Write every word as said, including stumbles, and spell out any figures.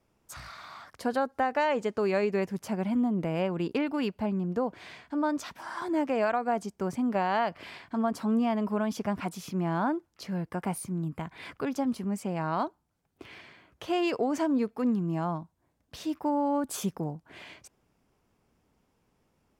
착 젖었다가 이제 또 여의도에 도착을 했는데 우리 일구이팔 님도 한번 차분하게 여러 가지 또 생각 한번 정리하는 그런 시간 가지시면 좋을 것 같습니다. 꿀잠 주무세요. 케이 오삼육구 님이요. 피고 지고